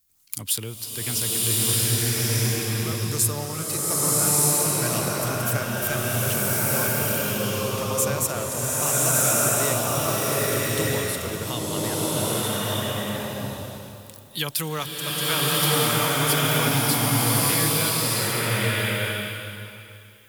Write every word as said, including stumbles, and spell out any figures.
Absolut, det kan säkert bli. Men Gustav, om du tittar på den här mellan trettiofem och femtio personer, kan man säga så här att om alla följer reglerna, då skulle du hamna ner? Jag tror att, att väldigt många